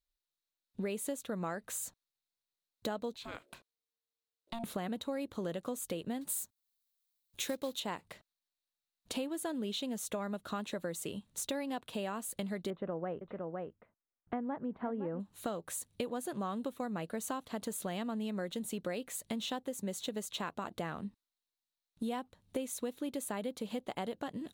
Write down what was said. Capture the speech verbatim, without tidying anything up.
racist remarks, double check, inflammatory political statements, triple check. Tay was unleashing a storm of controversy, stirring up chaos in her digital wake. Digital wake. And let me tell you, folks, it wasn't long before Microsoft had to slam on the emergency brakes and shut this mischievous chatbot down. Yep, they swiftly decided to hit the edit button